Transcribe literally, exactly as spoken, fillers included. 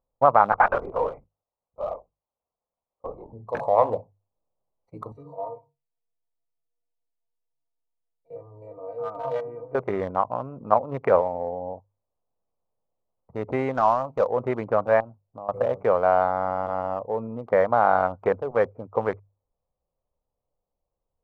Mà vào là được rồi. Vâng. Có khó không nhỉ? Thì cũng khó. Em nghe nói trước thì nó nó cũng như kiểu thì thi nó kiểu ôn thi bình thường thôi em, nó sẽ ừ. kiểu là ôn những cái mà kiến thức về công việc